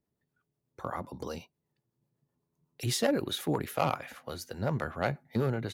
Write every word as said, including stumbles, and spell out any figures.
Probably. He said it was forty-five was the number, right? He wanted us